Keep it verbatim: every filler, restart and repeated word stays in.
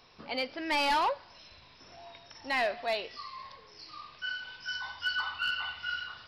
And it's a male. No, wait.